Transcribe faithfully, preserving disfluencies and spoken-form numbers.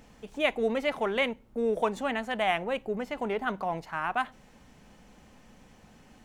ไอ้เหี้ยกูไม่ใช่คนเล่นกูคนช่วยนักแสดงเว้ยกูไม่ใช่คนที่ทำกองช้าปะ